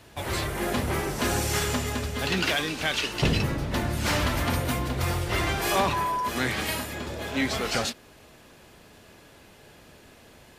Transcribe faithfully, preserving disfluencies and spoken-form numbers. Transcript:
I didn't, I didn't catch it. Oh, man. Useless. Just